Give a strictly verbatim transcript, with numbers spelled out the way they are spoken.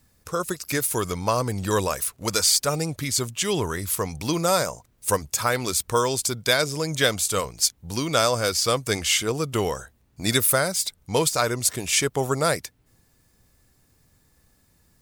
Perfect gift for the mom in your life with a stunning piece of jewelry from Blue Nile. From timeless pearls to dazzling gemstones, Blue Nile has something she'll adore. Need it fast? Most items can ship overnight.